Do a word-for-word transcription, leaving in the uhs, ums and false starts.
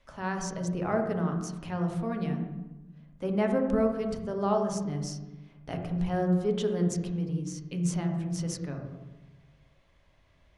class as the Argonauts of California, they never broke into the lawlessness that compelled vigilance committees in San Francisco.